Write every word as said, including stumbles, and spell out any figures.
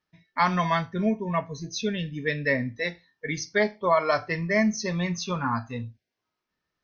hanno mantenuto una posizione indipendente rispetto alla tendenze menzionate.